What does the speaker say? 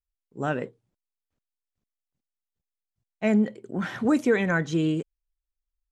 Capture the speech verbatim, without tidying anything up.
Love it. And with your N R G,